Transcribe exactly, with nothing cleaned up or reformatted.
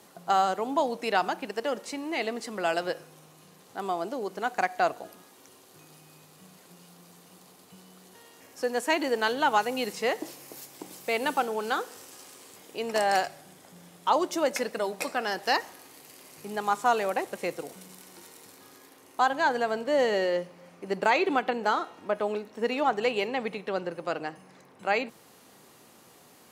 ரொம்ப ஊற்றிடாமல் கிட்டத்தட்ட ஒரு சின்ன எலுமிச்சம்பழ அளவு நம்ம வந்து ஊற்றினா கரெக்டாக இருக்கும். ஸோ இந்த சைடு இது நல்லா வதங்கிருச்சு. இப்போ என்ன பண்ணுவோன்னா இந்த அவுச்சு வச்சுருக்கிற உப்பு கணத்தை இந்த மசாலையோடு இப்போ சேர்த்துருவோம். பாருங்கள், அதில் வந்து இது ட்ரைடு மட்டன் தான், பட் உங்களுக்கு தெரியும் அதில் எண்ணெய் விட்டுக்கிட்டு வந்திருக்கு பாருங்கள். ட்ரைட்